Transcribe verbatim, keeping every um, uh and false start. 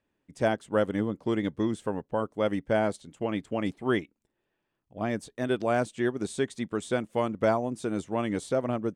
tax revenue, including a boost from a park levy passed in twenty twenty-three. Alliance ended last year with a sixty percent fund balance and is running a seven hundred